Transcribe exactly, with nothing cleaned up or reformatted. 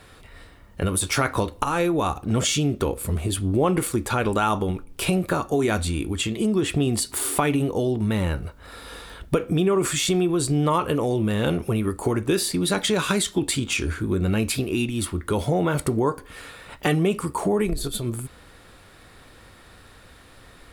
And it was a track called Aiwa no Shinto from his wonderfully titled album Kenka Oyaji, which in English means fighting old man. But Minoru Fushimi was not an old man when he recorded this. He was actually a high school teacher who in the nineteen eighties would go home after work and make recordings of some